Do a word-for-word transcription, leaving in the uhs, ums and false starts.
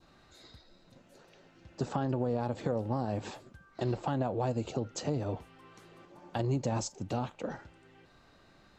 To find a way out of here alive, and to find out why they killed Teo, I need to ask the doctor.